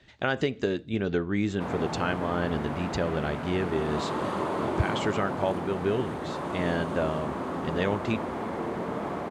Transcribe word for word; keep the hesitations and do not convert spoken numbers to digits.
And I think that, you know, the reason for the timeline and the detail that I give is uh, pastors aren't called to build buildings, and um, and they don't teach